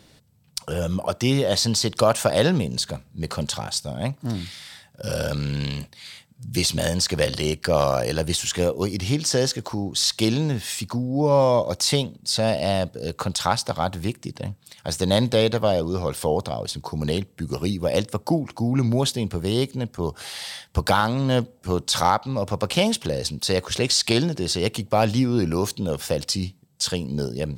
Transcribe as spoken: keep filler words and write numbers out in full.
Øhm, og det er sådan set godt for alle mennesker med kontraster, ikke? Mm. Øhm, hvis maden skal være lækker, eller hvis du skal i det hele taget skal kunne skelne figurer og ting, så er øh, kontraster ret vigtigt, ikke? Altså den anden dag, der var jeg ude og holde foredrag i sådan kommunalt byggeri, hvor alt var gult, gule mursten på væggene, på, på gangene, på trappen og på parkeringspladsen, så jeg kunne slet ikke skelne det, så jeg gik bare livet i luften og faldt i trin ned. Jamen,